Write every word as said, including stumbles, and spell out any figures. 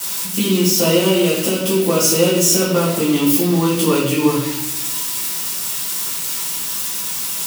Hii ni sayari ya tatu kwa sayari saba kwenye mfumo wetu wa jua.